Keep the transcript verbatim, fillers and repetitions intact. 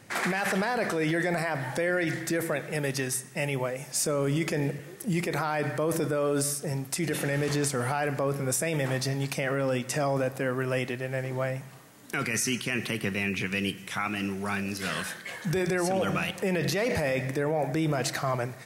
Mathematically, you're going to have very different images anyway. So you can you could hide both of those in two different images or hide them both in the same image, and you can't really tell that they're related in any way. Okay, so you can't take advantage of any common runs of there, there similar byte. In a JPEG, there won't be much common.